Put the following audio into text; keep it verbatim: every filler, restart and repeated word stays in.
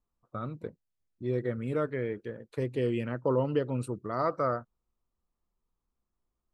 bastante. Y de que mira que, que, que, que viene a Colombia con su plata.